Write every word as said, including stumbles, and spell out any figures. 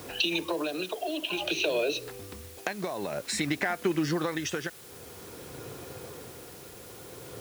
tinha problemas com outras pessoas. Angola, Sindicato dos Jornalistas